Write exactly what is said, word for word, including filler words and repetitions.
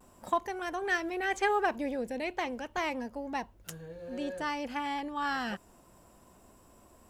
คบกันมาต้องนานไม่น่าเชื่อว่าแบบอยู่ๆจะได้แต่งก็แต่งอะกูแบบดีใจแทนว่ะ